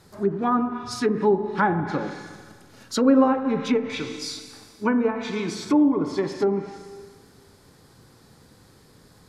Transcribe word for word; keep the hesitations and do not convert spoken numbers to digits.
with one simple hand tool. So we're like the Egyptians. When we actually install the system,